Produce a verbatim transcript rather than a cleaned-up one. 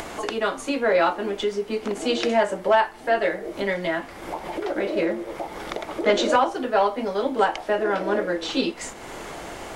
that you don't see very often, which is, if you can see, she has a black feather in her neck, right here. And she's also developing a little black feather on one of her cheeks.